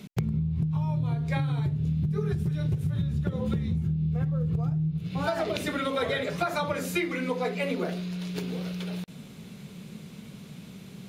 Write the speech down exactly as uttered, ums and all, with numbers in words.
Oh my God. Do this for, your, for this girl, please. Remember what? Plus I want to see what it look like anyway. Plus I want to see what it look like anyway.